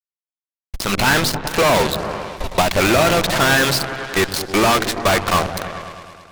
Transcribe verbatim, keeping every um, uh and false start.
Sometimes it flows, but a lot of times it's blocked by content.